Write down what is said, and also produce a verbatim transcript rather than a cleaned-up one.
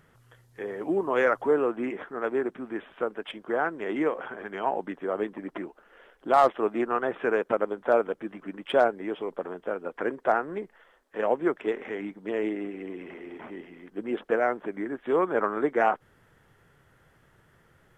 Eh, uno era quello di non avere più di sessantacinque anni, e io ne ho obiettivamente di più. L'altro di non essere parlamentare da più di quindici anni, io sono parlamentare da trenta anni. È ovvio che i miei, le mie speranze di elezione erano legate